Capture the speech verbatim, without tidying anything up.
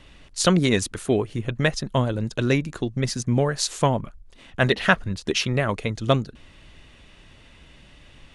Some years before, he had met in Ireland a lady called Missus Morris Farmer, and it happened that she now came to London.